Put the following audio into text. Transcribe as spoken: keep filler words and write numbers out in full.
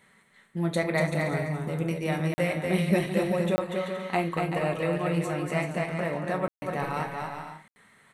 Muchas gracias, Juan. Definitivamente me ayudaste mucho a encontrarle un horizonte a esta pregunta porque estaba